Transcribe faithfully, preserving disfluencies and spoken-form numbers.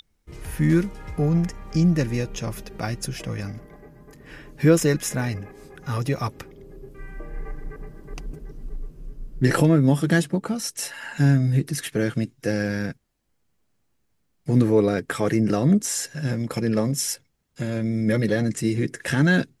für und in der Wirtschaft beizusteuern. Hör selbst rein. Audio ab. Willkommen im Machergeist-Podcast. Ähm, heute das Gespräch mit der äh, wundervollen Karin Lanz. Ähm, Karin Lanz, ähm, ja, wir lernen sie heute kennen